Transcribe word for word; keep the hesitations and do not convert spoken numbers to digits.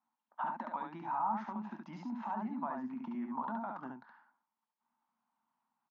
Hat der EuGH schon für diesen Fall Hinweise gegeben, oder Katrin?